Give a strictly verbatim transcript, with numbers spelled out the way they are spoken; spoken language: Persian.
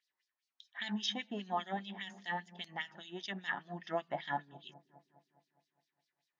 همیشه بیمارانی هستند که نتایج معمول را به هم می‌ریزند.